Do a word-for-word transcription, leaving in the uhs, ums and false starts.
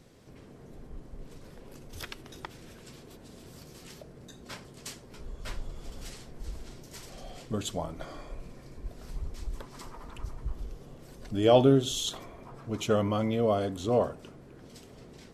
Verse one. The elders which are among you I exhort,